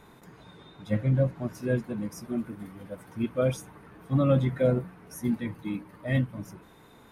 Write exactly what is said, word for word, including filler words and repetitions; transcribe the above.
Jackendorf considers the lexicon to be made of three parts: phonological, syntactic, and conceptual.